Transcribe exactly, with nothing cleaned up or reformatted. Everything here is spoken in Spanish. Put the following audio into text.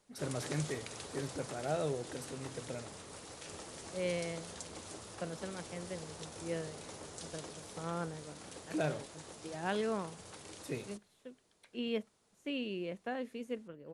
Ser más gente. ¿Tienes preparado o crees que es muy temprano? Eh, conocer más gente en el sentido de otra persona, Claro. y algo. Sí. Y es- sí, está difícil porque